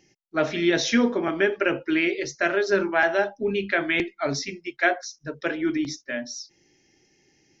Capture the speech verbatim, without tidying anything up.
L'afiliació com a membre ple està reservada únicament als sindicats de periodistes.